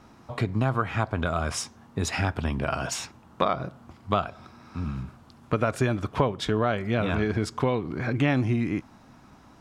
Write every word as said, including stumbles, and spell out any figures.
What could never happen to us is happening to us. But. But. Mm. But that's the end of the quotes. You're right. Yeah, yeah. His quote, again, he